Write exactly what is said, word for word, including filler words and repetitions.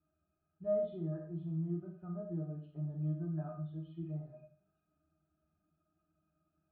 Najir is a Nuba Thumma village in the Nuba Mountains of Sudan.